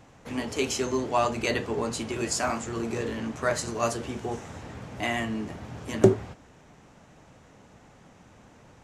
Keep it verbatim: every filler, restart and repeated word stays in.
And it takes you a little while to get it, but once you do, it sounds really good and impresses lots of people. And, you know,